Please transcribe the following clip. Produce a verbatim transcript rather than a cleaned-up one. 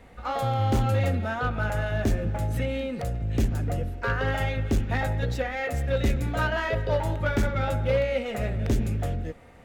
All in my mind, seen, and if I have the chance to live my life over again.